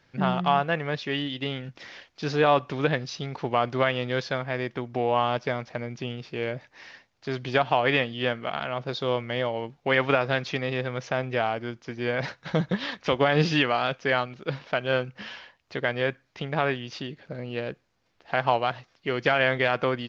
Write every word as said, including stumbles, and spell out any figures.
那啊，嗯。那你们学医一定就是要读得很辛苦吧？读完研究生还得读博啊，这样才能进一些就是比较好一点医院吧。然后他说没有，我也不打算去那些什么三甲，就直接走关系吧，这样子。反正就感觉听他的语气，可能也还好吧，有家里人给他兜底